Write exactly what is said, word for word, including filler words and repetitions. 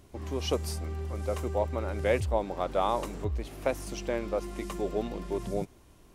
Struktur schützen. Und dafür braucht man ein Weltraumradar, um wirklich festzustellen, was fliegt worum und wo drohen.